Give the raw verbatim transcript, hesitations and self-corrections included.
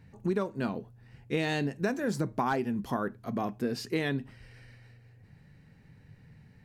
We don't know. And then there's the Biden part about this. And